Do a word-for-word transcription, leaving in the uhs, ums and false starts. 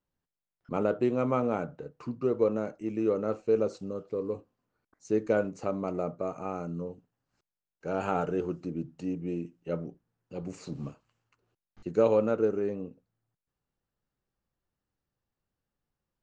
Malapeng a mangata thuto e bona e le yona fela senotlolo se ka ntshang malapa ano ka hare ho tebetebe ya ya bofuma. Ke ka hona re reng